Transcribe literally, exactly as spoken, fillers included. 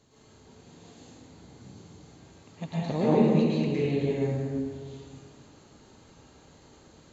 Открой Википедию.